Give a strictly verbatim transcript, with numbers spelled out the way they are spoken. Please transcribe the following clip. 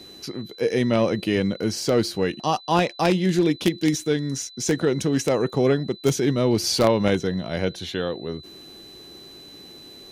email again is so sweet. I, I, I usually keep these things secret until we start recording, but this email was so amazing I had to share it with